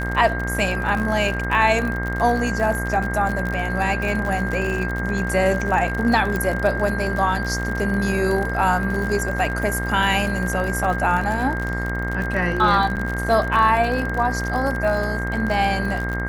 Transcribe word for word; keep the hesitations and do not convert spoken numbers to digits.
I, same. I'm like, I'm only just jumped on the bandwagon when they redid, like, not redid, but when they launched the new um, movies with like Chris Pine and Zoe Saldana. Okay, yeah. Um, so I watched all of those, and then